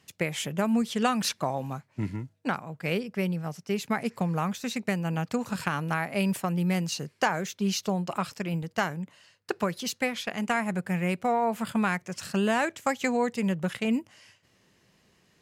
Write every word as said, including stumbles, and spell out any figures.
persen. Dan moet je langskomen. Mm-hmm. Nou, oké, okay, ik weet niet wat het is, maar ik kom langs. Dus ik ben daar naartoe gegaan naar een van die mensen thuis. Die stond achter in de tuin de potjes persen. En daar heb ik een repo over gemaakt. Het geluid wat je hoort in het begin,